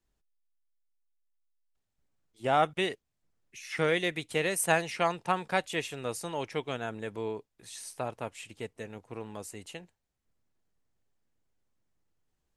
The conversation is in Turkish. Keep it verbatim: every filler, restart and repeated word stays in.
Ya bir şöyle bir kere sen şu an tam kaç yaşındasın? O çok önemli bu startup şirketlerinin kurulması için.